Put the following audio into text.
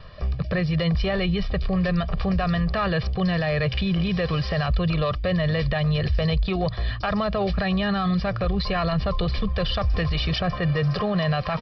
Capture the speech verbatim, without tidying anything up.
prezidențiale este fundamentală, spune la R F I liderul senatorilor P N L Daniel Fenechiu. Armata ucraineană a anunțat că Rusia a lansat o sută șaptezeci și șase de drone în atac